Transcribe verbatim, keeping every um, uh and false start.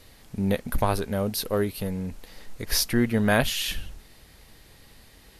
composite nodes, or you can extrude your mesh